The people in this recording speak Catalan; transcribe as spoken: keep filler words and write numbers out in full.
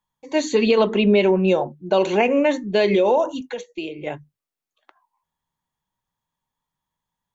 Aquesta seria la primera unió dels regnes de Lleó i Castella.